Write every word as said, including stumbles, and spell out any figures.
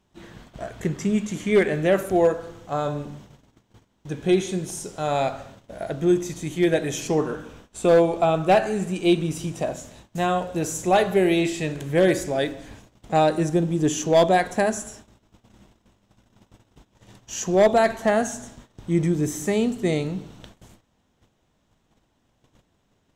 uh, continue to hear it, and therefore um, the patient's uh, ability to hear that is shorter. So um, that is the A B C test. Now, the slight variation, very slight, uh, is going to be the Schwalbach test. Schwalbach test, you do the same thing.